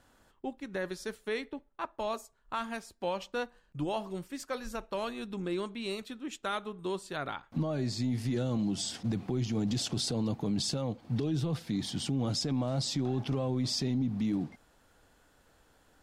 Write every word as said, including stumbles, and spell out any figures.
o que deve ser feito após a resposta do órgão fiscalizatório do meio ambiente do estado do Ceará. Nós enviamos, depois de uma discussão na comissão, dois ofícios, um à SEMASSE e outro ao I C M B I O.